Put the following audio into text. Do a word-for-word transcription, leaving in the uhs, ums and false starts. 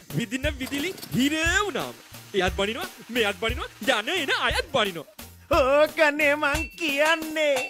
විදින විදිලි හිර වුණාම එයාත් බනිනවා මෙයාත් බනිනවා යන එන අයත් බනිනවා ඕකනේ මං කියන්නේ